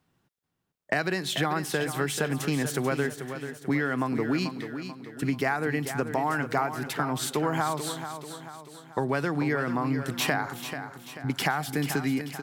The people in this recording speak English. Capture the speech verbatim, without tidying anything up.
Evidence, John says, verse seventeen, as to whether we are among the wheat to be gathered into the barn of God's eternal storehouse, or whether we are among the chaff to be cast into the